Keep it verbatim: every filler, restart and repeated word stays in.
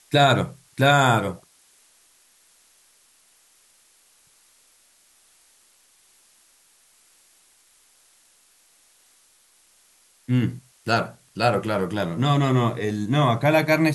Claro, claro. Mm, claro, claro, claro, claro. No, no, no. El, no, acá la carne